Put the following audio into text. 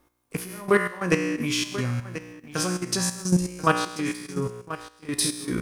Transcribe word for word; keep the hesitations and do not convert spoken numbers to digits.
if you know where you're going, then you should be on it. It just doesn't take much to much to to